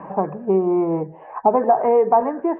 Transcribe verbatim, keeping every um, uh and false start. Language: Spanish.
Aquí, a ver, la, eh, Valencia